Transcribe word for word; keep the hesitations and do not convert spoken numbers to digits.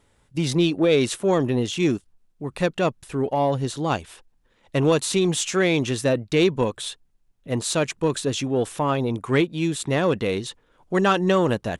These neat ways formed in his youth were kept up through all his life, and what seems strange is that day books, and such books as you will find in great use nowadays, were not known at that